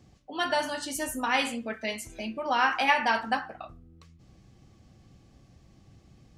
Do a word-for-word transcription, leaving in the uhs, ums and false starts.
Uma das notícias mais importantes que tem por lá é a data da prova.